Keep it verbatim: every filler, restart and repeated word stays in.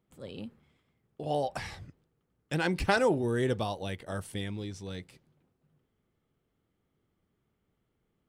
Well, and I'm kind of worried about like our families, like